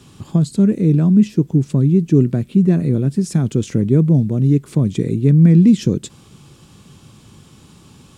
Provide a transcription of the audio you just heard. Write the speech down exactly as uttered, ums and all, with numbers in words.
خواستار اعلام شکوفایی جلبکی در ایالت ساوت استرالیا به عنوان یک فاجعه ملی شد.